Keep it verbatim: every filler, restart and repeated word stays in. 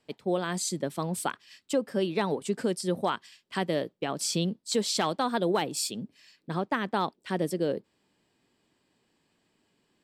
拖拉式的方法，就可以让我去客制化他的表情，就小到他的外形，然后大到他的这个